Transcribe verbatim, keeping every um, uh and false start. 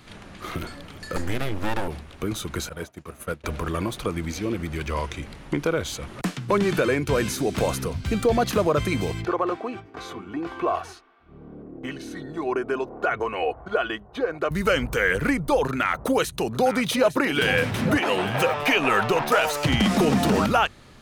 A dire il vero, penso che saresti perfetto per la nostra divisione videogiochi. Mi interessa. Ogni talento ha il suo posto. Il tuo match lavorativo, trovalo qui su Link Plus. Il signore dell'ottagono, la leggenda vivente, ritorna questo dodici aprile. Bill the Killer Dotrevsky contro la...